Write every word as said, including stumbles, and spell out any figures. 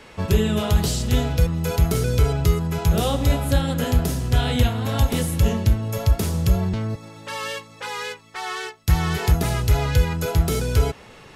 Byłaś ty, obiecane na jawie sny.